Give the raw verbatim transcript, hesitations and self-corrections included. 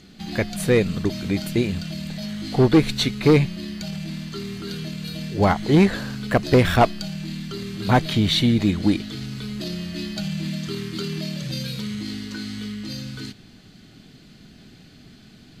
katzen rukritzi kubik chike waih kapehap makishiriwi